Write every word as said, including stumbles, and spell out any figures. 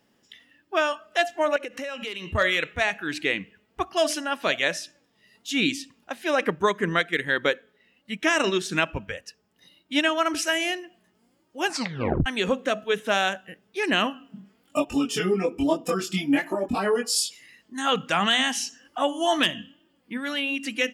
Well, that's more like a tailgating party at a Packers game, but close enough, I guess. Geez, I feel like a broken record here, but you gotta loosen up a bit. You know what I'm saying? When's the time you hooked up with, uh, you know... a platoon of bloodthirsty necro-pirates? No, dumbass. A woman. You really need to get